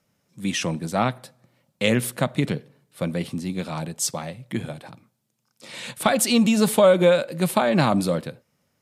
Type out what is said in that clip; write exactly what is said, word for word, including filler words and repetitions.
Wie schon gesagt, elf Kapitel, von welchen Sie gerade zwei gehört haben. Falls Ihnen diese Folge gefallen haben sollte,